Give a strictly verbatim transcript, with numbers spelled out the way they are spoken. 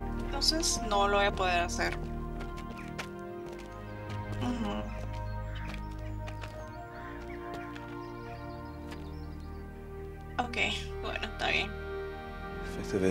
Entonces no lo voy a poder hacer. Uh-huh. Ok, bueno, está bien.